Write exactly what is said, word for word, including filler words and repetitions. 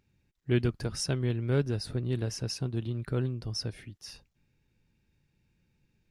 Le docteur Samuel Mudd a soigné l'assassin de Lincoln dans sa fuite.